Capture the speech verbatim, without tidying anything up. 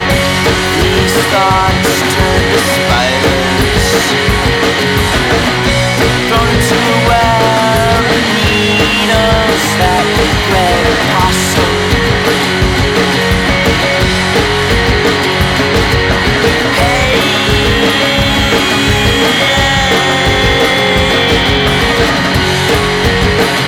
Big stars turn to spiders. Thrown to where the needles that red possum. Hey,